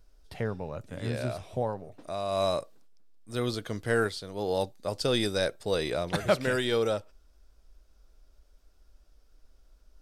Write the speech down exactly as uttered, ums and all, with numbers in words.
terrible at that. Yeah. It was just horrible. Uh, there was a comparison. Well, I'll I'll tell you that play. Uh, Marcus okay. Mariota